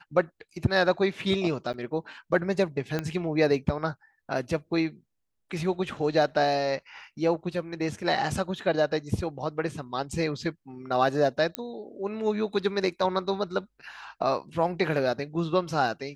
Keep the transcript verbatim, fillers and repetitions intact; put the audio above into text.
But इतना ज्यादा कोई फील नहीं होता मेरे को। बट मैं जब डिफेंस की मूवियाँ देखता हूँ ना, अ, जब कोई किसी को कुछ हो जाता है या वो कुछ अपने देश के लिए ऐसा कुछ कर जाता है जिससे वो बहुत बड़े सम्मान से उसे नवाजा जाता है, तो उन मूवियों को जब मैं देखता हूँ ना, तो मतलब रोंगटे खड़े हो जाते हैं, गूजबम्स आ जाते हैं